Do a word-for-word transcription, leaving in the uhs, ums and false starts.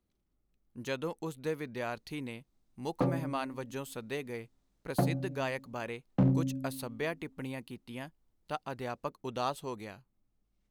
ਜਦੋਂ ਉਸ ਦੇ ਵਿਦਿਆਰਥੀ ਨੇ ਮੁੱਖ ਮਹਿਮਾਨ ਵਜੋਂ ਸੱਦੇ ਗਏ ਪ੍ਰਸਿੱਧ ਗਾਇਕ ਬਾਰੇ ਕੁੱਝ ਅਸੱਭਿਆ ਟਿੱਪਣੀਆਂ ਕੀਤੀਆਂ ਤਾਂ ਅਧਿਆਪਕ ਉਦਾਸ ਹੋ ਗਿਆ।